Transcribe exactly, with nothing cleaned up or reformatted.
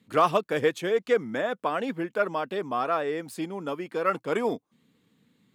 ગ્રાહક કહે છે કે, મેં પાણી ફિલ્ટર માટે મારા એ એમ સીનું નવીકરણ કર્યું,